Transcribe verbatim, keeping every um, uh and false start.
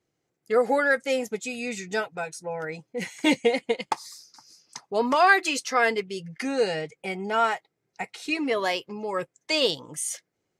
You're a hoarder of things, but you use your junk box, Lori. Well, Margie's trying to be good and not accumulate more things.